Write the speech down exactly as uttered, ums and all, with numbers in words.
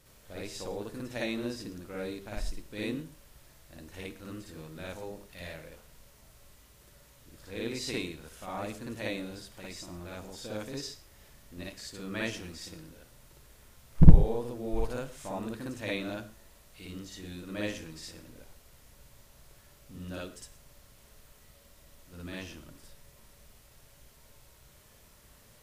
Place all the containers in the grey plastic bin and take them to a level area. You clearly see the five containers placed on a level surface next to a measuring cylinder. Pour the water from the container into the measuring cylinder. Note the measurement.